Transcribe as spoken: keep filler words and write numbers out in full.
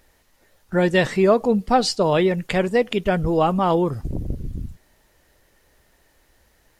Roeddech chi o gwmpas ddoe yn cerdded gyda nhw am awr.